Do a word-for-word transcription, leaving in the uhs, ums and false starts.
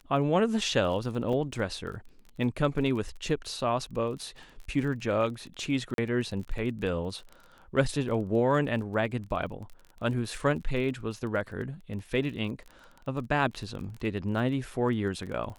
On one of the shelves of an old dresser, in company with chipped sauce boats, pewter jugs, cheese graters, and paid bills, rested a worn and ragged Bible, on whose front page was the record, in faded ink, of a baptism dated ninety-four years ago.